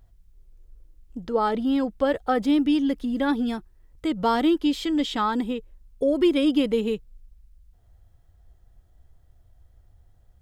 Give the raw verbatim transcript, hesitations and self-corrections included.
दोआरियें उप्पर अजें बी लकीरां हियां ते बाह्‌रें किश नशान हे, ओह् बी रेही गेदे हे।